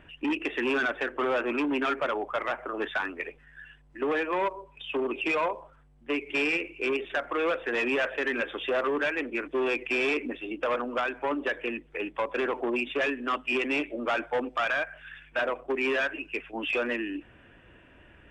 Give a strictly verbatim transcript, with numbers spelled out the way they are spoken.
y que se le iban a hacer pruebas de luminol para buscar rastros de sangre. Luego surgió de que esa prueba se debía hacer en la sociedad rural en virtud de que necesitaban un galpón, ya que el, el potrero judicial no tiene un galpón para dar oscuridad y que funcione el